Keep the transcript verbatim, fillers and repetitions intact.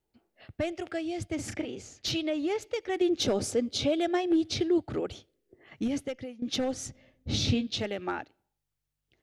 Pentru că este scris, cine este credincios în cele mai mici lucruri, este credincios și în cele mari.